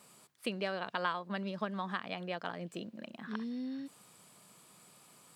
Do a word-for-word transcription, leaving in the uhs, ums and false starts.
สิ่งเดียวกับเรามันมีคนมองหาอย่างเดียวกับเราจริงๆอะไรอย่างเงี้ยค่ะ